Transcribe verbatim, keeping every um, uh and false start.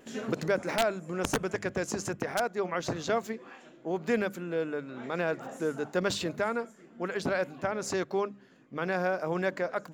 بطبيعه الحال بمناسبه ذاك تاسيس الاتحاد يوم عشرين جانفي، وبدينا في معناها التمشي نتاعنا والاجراءات نتاعنا. سيكون معناها هناك اكبر